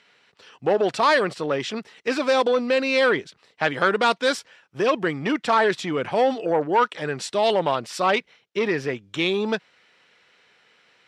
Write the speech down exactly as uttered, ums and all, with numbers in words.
Mobile tire installation is available in many areas. Have you heard about this? They'll bring new tires to you at home or work and install them on site. It is a game